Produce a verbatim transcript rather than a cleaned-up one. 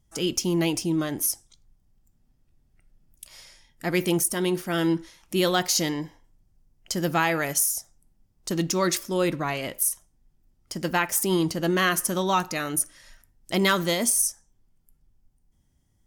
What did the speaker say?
eighteen, nineteen months. Everything stemming from the election, to the virus, to the George Floyd riots, to the vaccine, to the mask, to the lockdowns, and now this.